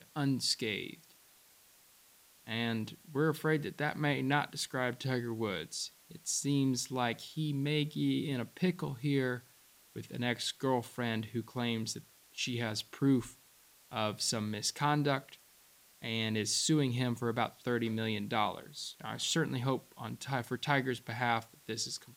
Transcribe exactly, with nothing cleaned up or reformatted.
unscathed. And we're afraid that that may not describe Tiger Woods. It seems like he may be in a pickle here with an ex-girlfriend who claims that she has proof of some misconduct and is suing him for about thirty million dollars. Now, I certainly hope on for Tiger's behalf that this is completely